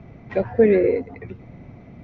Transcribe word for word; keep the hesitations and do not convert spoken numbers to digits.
gakorerwa